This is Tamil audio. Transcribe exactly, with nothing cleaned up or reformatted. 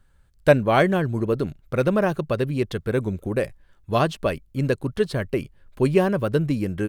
தன் வாழ்நாள் முழுவதும் பிரதமராக பதவியேற்ற பிறகும் கூட வாஜ்பாய் இந்தக் குற்றச்சாட்டை பொய்யான வதந்தி என்று